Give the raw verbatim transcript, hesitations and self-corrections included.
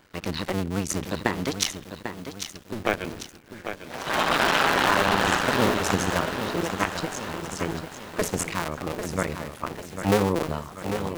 I can have any reason for bandage. Bandage. Bandage. Christmas Carol is very high fun. More or less.